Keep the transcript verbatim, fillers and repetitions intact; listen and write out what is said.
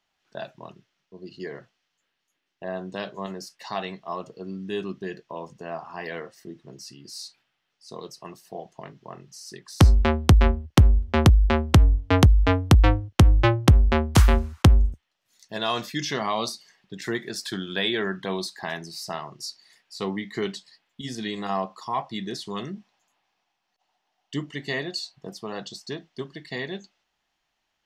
that one over here. And that one is cutting out a little bit of the higher frequencies. So it's on four point one six. And now in Future House, the trick is to layer those kinds of sounds. So we could easily now copy this one, duplicate it, that's what I just did, duplicate it,